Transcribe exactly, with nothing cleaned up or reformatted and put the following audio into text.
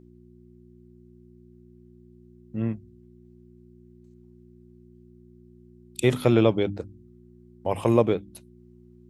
امم ايه الخل الابيض ده؟ ما هو الخل الابيض.